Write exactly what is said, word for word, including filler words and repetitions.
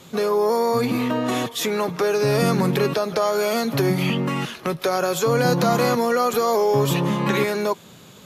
¿Dónde voy? Si nos perdemos entre tanta gente, no estarás sola, estaremos los dos riendo.